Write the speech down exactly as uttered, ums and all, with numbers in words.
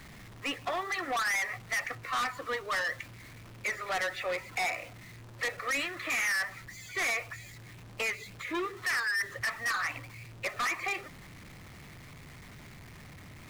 The only one that could possibly work is letter choice A. The green cans, six, is two-thirds of nine. If I take